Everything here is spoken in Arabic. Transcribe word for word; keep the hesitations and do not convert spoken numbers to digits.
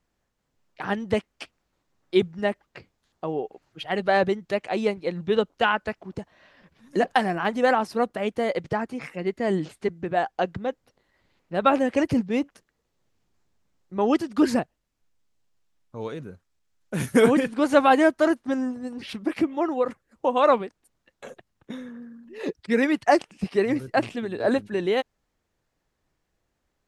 عندك ابنك، او مش عارف بقى بنتك، ايا البيضه بتاعتك وت... لا انا أنا عندي بقى العصفوره بتاعتها بتاعتي خدتها الستيب بقى اجمد. لا بعد ما كانت البيض موتت جوزها. هو ايه ده؟ موتت جوزها بعدين طارت من من الشباك المنور وهربت. جريمة قتل، جريمة مرة قتل من الألف مخيفة. للياء.